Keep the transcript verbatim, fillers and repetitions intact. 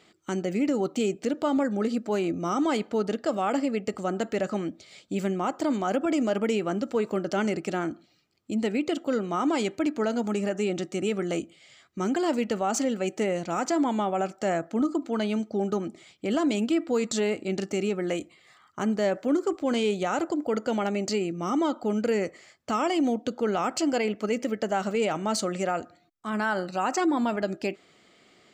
அந்த வீடு ஒத்தியை திருப்பாமல் முழுகி போய் மாமா இப்போதிருக்க வாடகை வீட்டுக்கு வந்த பிறகும் இவன் மாத்திரம் மறுபடி மறுபடி வந்து போய் கொண்டுதான் இருக்கிறான். இந்த வீட்டிற்குள் மாமா எப்படி புழங்க முடிகிறது என்று தெரியவில்லை. மங்களா வீட்டு வாசலில் வைத்து ராஜா மாமா வளர்த்த புணுகு பூனையும் கூண்டும் எல்லாம் எங்கே போயிற்று என்று தெரியவில்லை. அந்த புணுகு பூனையை யாருக்கும் கொடுக்க மனமின்றி மாமா கொன்று தாளை மூட்டுக்குள் ஆற்றங்கரையில் புதைத்து விட்டதாகவே அம்மா சொல்கிறாள். ஆனால் ராஜா மாமாவிடம் கேட்